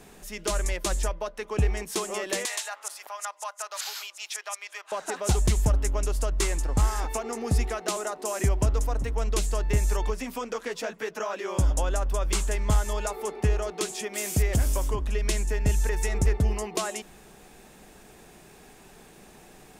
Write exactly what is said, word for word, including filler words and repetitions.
Si dorme, faccio a botte con le menzogne. Okay. Lei nel letto si fa una botta, dopo mi dice dammi due botte. Vado più forte quando sto dentro. Fanno musica da oratorio, vado forte quando sto dentro, così in fondo che c'è il petrolio. Ho la tua vita in mano, la fotterò dolcemente. Poco clemente nel presente, tu non vali.